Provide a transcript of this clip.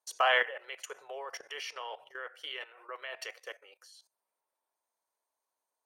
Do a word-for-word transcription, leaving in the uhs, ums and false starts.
inspired and mixed with more traditional European Romantic techniques.